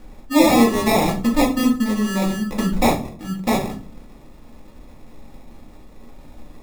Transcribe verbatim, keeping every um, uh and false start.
They're over there. The technician isn't letting consent.